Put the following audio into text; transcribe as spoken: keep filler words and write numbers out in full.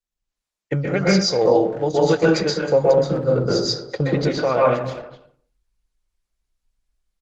In principle, multiplicative quantum numbers can be defined